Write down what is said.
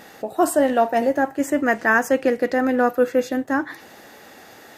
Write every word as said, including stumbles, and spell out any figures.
बहुत सारे लॉ, पहले तो आपके सिर्फ मद्रास और कलकत्ता में लॉ प्रोफेशन था,